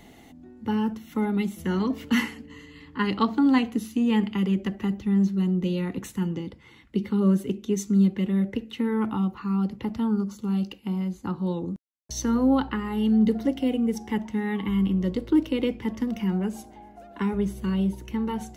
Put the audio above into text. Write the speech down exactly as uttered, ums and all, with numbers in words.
But for myself, I often like to see and edit the patterns when they are extended, because it gives me a better picture of how the pattern looks like as a whole. So I'm duplicating this pattern, and in the duplicated pattern canvas, I resize canvas